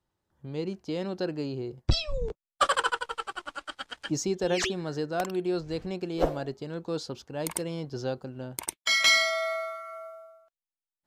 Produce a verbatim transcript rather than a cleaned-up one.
मेरी चेन उतर गई है। इसी तरह की मज़ेदार वीडियोस देखने के लिए हमारे चैनल को सब्सक्राइब करें। जज़ाकल्लाह।